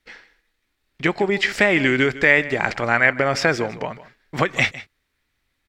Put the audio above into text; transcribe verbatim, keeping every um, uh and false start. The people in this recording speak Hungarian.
Djokovic fejlődött-e egyáltalán ebben a szezonban? Vagy